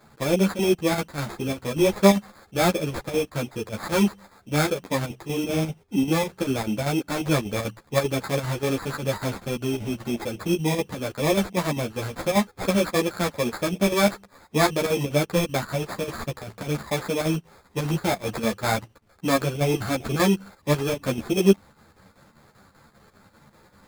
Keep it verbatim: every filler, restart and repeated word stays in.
پایله در تحصیلات در رشته کامپیوتر در پوهنتون نورت لندن انجام داد. وی در سال هزار و سیصد و هشتاد و دو هجری شمسی با پدرکلارش محمد ظاهر شاه شاه تاریخ افغانستان پیوست و برای مدت به حیث سکرتر خاص وی وظیفه اجرا کرد. نادر نعیم همچنان عضو کمیسیون بود